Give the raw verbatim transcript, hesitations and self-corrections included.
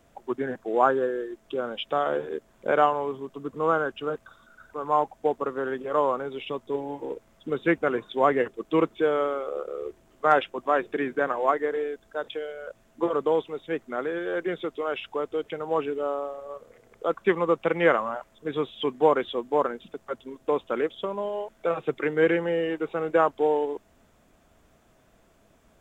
години по лагери и такива неща. И, е, реално от обикновения човек сме малко по-привилегировани, защото сме свикнали с лагери по Турция, знаеш, по двайсет-трийсет дена лагери, така че горе-долу сме свикнали. Единственото нещо, което е, че не може да активно да тренираме. В смисъл с отбори, с отборниците, което доста липсва, но трябва да се примирим и да се надявам по